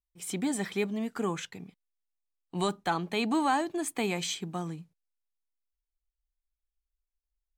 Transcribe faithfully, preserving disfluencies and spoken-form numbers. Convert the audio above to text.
к себе за хлебными крошками. Вот там-то и бывают настоящие балы.